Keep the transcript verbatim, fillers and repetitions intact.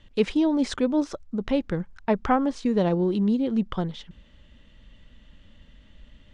If he only scribbles the paper, I promise you that I will immediately punish him."